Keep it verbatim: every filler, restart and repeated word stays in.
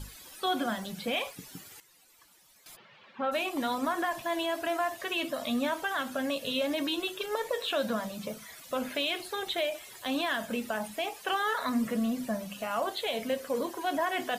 શોધવાની છે। હવે નવમા દાખલાની આપણે વાત કરીએ તો અહીંયા પણ આપણને એ અને બી ની કિંમત જ શોધવાની છે, પણ ફેર શું છે, અહીંયા આપણી પાસે ત્રણ અંકની સંખ્યાઓ છે એટલે થોડુંક વધારે